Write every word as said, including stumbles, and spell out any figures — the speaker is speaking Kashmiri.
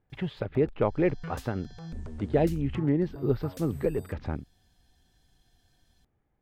مےٚ چھُ سفید چاکلیٹ پسنٛد تِکیازِ یہِ چھُ میٲنِس ٲسس منٛز گٔلِتھ گژھان